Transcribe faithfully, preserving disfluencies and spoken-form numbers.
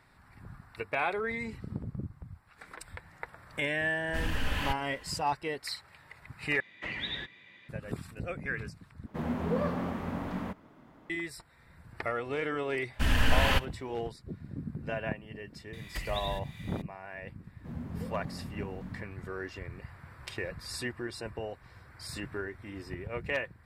the battery and my socket here that I just missed. Oh, here it is. These are literally all the tools that I needed to install my flex fuel conversion kit. Super simple, super easy. Okay.